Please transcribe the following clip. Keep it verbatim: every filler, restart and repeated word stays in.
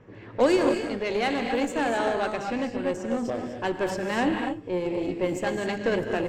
Hoy, en realidad, la empresa ha dado vacaciones, como decimos, al personal, eh, y pensando en esto de establecer